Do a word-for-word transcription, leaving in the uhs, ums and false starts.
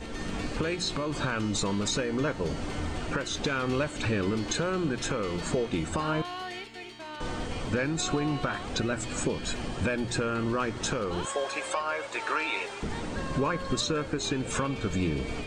Place both hands on the same level. Press down left heel and turn the toe forty-five. Then swing back to left foot, then turn right toe forty-five degree in. Wipe the surface in front of you.